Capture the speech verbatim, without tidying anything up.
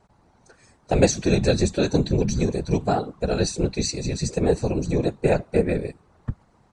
També s'utilitza el gestor de continguts lliure Drupal per a les notícies i el sistema de fòrums lliure P H P B B.